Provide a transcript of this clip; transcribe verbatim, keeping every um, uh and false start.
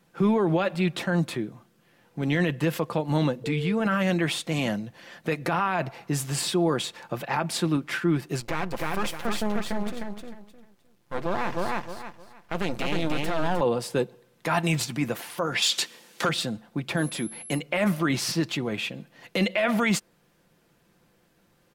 Who or what do you turn to when you're in a difficult moment? Do you and I understand that God is the source of absolute truth? Is God the God first person we turn to? Or the last? I think Daniel would tell all of us that God needs to be the first person we turn to in every situation. In every